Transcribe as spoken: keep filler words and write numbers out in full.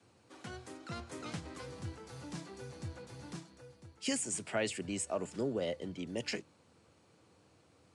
Here's a surprise release out of nowhere in the Metric.